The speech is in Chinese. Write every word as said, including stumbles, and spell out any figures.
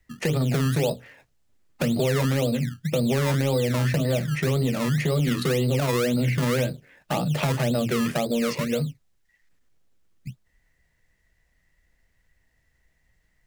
这份工作本国又没有本国又没有人能胜任，只有你能，只有你作为一个外国人能胜任啊，他才能给你发工作签证。